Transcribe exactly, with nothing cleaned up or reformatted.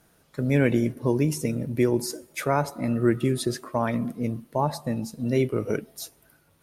Community policing builds trust and reduces crime in Boston's neighborhoods.